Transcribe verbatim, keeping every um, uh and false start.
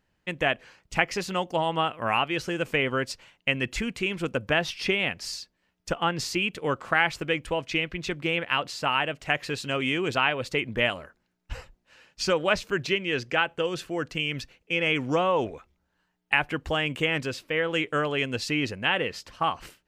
that Texas and Oklahoma are obviously the favorites, and the two teams with the best chance to unseat or crash the Big twelve championship game outside of Texas and O U is Iowa State and Baylor. So West Virginia's got those four teams in a row after playing Kansas fairly early in the season. That is tough.